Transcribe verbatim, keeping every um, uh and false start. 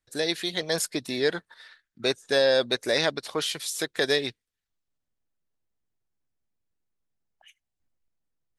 تلاقي فيه ناس كتير بت بتلاقيها بتخش في السكة دي.